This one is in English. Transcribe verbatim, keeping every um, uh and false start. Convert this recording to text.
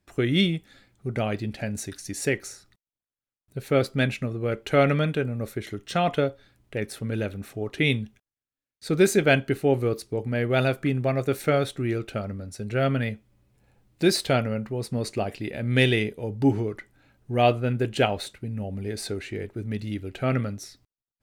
Breuil, who died in ten sixty-six. The first mention of the word tournament in an official charter dates from eleven fourteen. So this event before Würzburg may well have been one of the first real tournaments in Germany. This tournament was most likely a melee or buhud, rather than the joust we normally associate with medieval tournaments.